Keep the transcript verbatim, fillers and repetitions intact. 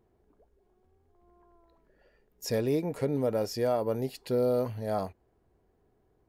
Zerlegen können wir das ja, aber nicht, äh, ja.